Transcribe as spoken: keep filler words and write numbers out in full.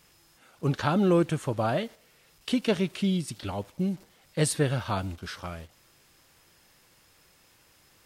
Und kamen Leute vorbei, Kikeriki, sie glaubten, es wäre Hahnengeschrei.